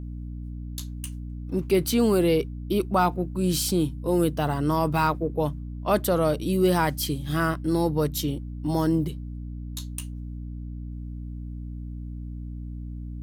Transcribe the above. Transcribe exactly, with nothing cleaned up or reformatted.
Nkechi nwere ikpo akwụkwọ isii o nwetara n'ọba akwụkwọ. Ọ chọrọ iweghachi ha n'ụbọchị Mọnde.